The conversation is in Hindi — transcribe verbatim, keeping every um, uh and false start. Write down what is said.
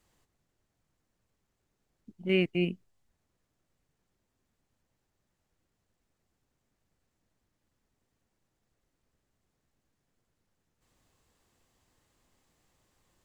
जी जी।